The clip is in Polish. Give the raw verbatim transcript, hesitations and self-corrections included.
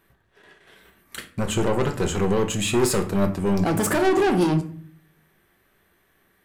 Znaczy rower też. Rower oczywiście jest alternatywą. Ale to jest kawał drogi.